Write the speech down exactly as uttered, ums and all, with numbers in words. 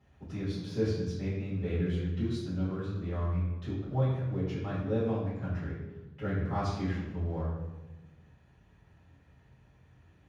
of subsistence made the invaders reduce the numbers of the army to a point at which it might live on the country during the prosecution of the war.